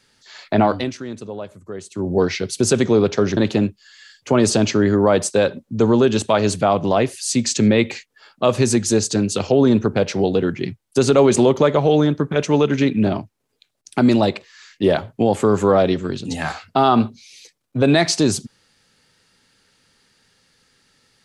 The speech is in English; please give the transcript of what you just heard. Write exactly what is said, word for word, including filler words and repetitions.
And our entry into the life of grace through worship, specifically liturgical. Dominican, twentieth century, who writes that the religious by his vowed life seeks to make of his existence a holy and perpetual liturgy. Does it always look like a holy and perpetual liturgy? No. I mean, like, yeah, well, for a variety of reasons. Yeah. Um, the next is